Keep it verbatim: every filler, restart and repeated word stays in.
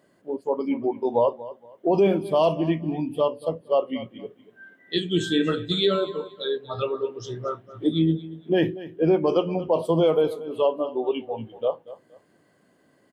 ਉਸ ਆਰਡਰ ਦੀ ਰਿਪੋਰਟ ਤੋਂ ਬਾਅਦ ਉਹਦੇ ਅਨੁਸਾਰ ਜਿਹੜੀ ਕਾਨੂੰਨ ਅਨੁਸਾਰ ਸਖਤ ਕਾਰਵਾਈ ਕੀਤੀ ਜਾਏਗੀ। ਇਹ ਕੋਈ ਸਟੇਟਮੈਂਟ ਦਿੱਤੀ ਮਦਰ ਵੱਲੋਂ ਕੋਈ ਸਟੇਟਮੈਂਟ ਨਹੀਂ, ਇਹਦੇ ਮਦਰ ਨੂੰ ਪਰਸੋਂ ਦੇ ਸਾਡੇ ਸਾਹਿਬ ਨਾਲ ਦੋ ਵਾਰੀ ਫੋਨ ਕੀਤਾ